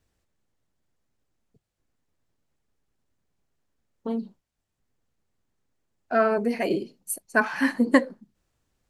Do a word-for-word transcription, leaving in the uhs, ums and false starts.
مم. اه، دي حقيقي. ص- صح.